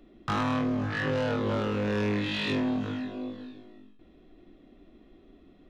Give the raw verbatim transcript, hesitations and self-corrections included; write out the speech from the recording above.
On television.